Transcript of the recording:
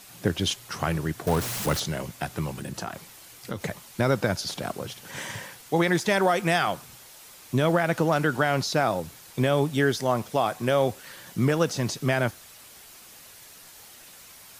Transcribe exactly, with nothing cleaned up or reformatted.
They're just trying to report what's known at the moment in time. Okay, now that that's established. What we understand right now, no radical underground cell, no years-long plot, no militant manifesto